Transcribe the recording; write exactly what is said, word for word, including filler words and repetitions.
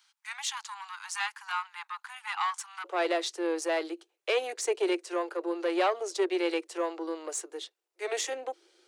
Gümüş atomunu özel kılan ve bakır ve altınla paylaştığı özellik, en yüksek elektron kabuğunda yalnızca bir elektron bulunmasıdır. Gümüşün bu